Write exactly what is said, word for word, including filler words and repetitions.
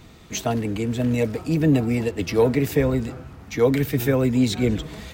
Outstanding games in there, but even the way that the geography, the geography fell of these games,